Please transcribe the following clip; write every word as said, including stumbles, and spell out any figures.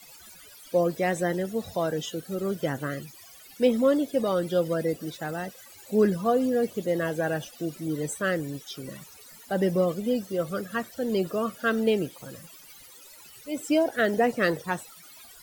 با گزنه و خار شتر و گون. مهمانی که به آنجا وارد می شود، گلهایی را که به نظرش خوب می رسند می چیند و به باقی گیاهان حتی نگاه هم نمی کند. بسیار اندکند کس